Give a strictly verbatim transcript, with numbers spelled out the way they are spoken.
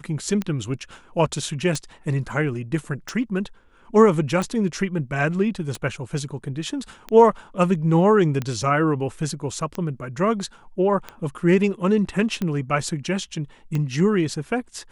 symptoms which ought to suggest an entirely different treatment, or of adjusting the treatment badly to the special physical conditions, or of ignoring the desirable physical supplement by drugs, or of creating unintentionally by suggestion injurious effects,